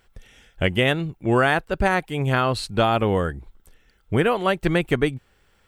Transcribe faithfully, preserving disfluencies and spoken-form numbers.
Again, we're at the packing house dot org. We don't like to make a big